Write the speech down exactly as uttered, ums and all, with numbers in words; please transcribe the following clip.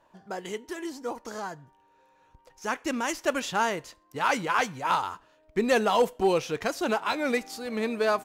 Mein Hintern ist noch dran. Sag dem Meister Bescheid. Ja, ja, ja. Ich bin der Laufbursche. Kannst du eine Angel nicht zu ihm hinwerfen?